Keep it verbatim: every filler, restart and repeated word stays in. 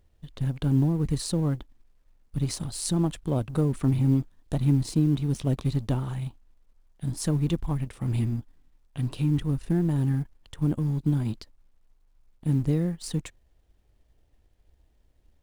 to have done more with his sword, but he saw so much blood go from him that him seemed he was likely to die, and so he departed from him, and came to a fair manor to an old knight, and there Sir